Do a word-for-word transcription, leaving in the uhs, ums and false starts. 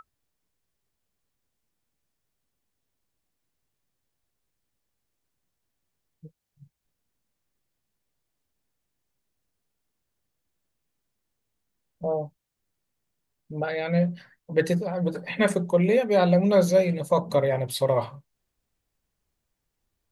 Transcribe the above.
اه. ما يعني بتت... بت... احنا في الكلية بيعلمونا ازاي نفكر يعني بصراحة.